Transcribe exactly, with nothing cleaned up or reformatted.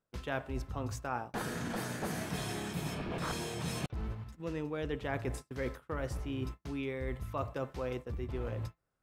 Japanese punk style. When they wear their jackets, it's a very crusty, weird, fucked up way that they do it.